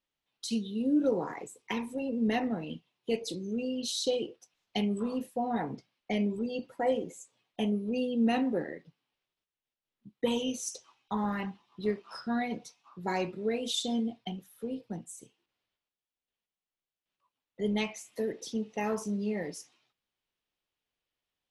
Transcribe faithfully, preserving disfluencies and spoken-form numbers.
to utilize. Every memory gets reshaped and reformed and replaced and remembered based on your current vibration and frequency. The next thirteen thousand years